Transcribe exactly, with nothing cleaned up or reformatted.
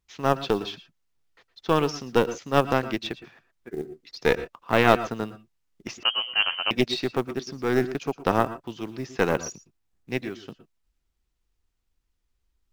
sınav çalışıp sonrasında sınavdan geçip işte hayatının istediğine geçiş yapabilirsin. Böylelikle çok daha huzurlu hissedersin. Ne diyorsun?